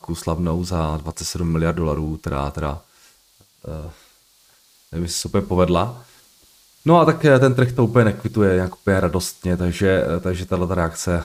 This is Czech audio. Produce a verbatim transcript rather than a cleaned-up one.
slavnou za dvacet sedm miliard dolarů, která teda uh, nevím, jestli se úplně povedla. No a tak ten trh to úplně nekvituje nějak úplně radostně, takže, takže tato reakce